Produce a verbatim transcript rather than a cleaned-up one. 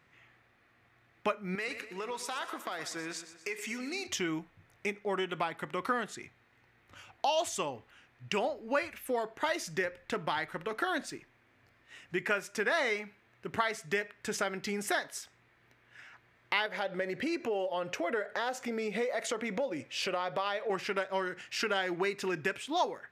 But make little sacrifices if you need to in order to buy cryptocurrency. Also, don't wait for a price dip to buy cryptocurrency, because today the price dipped to seventeen cents. I've had many people on Twitter asking me, hey, X R P Bully, should I buy or should I or should I wait till it dips lower?